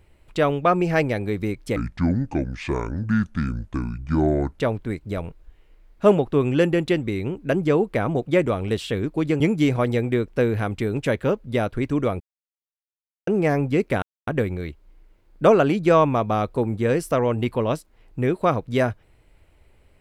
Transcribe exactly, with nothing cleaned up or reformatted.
Trong ba mươi hai nghìn người Việt chạy trốn Cộng sản đi tìm tự do trong tuyệt vọng. Hơn một tuần lênh đênh trên biển đánh dấu cả một giai đoạn lịch sử của dân. Những gì họ nhận được từ hạm trưởng Zhukov và thủy thủ đoàn đánh ngang với cả đời người. Đó là lý do mà bà cùng với Sharon Nicholas, nữ khoa học gia,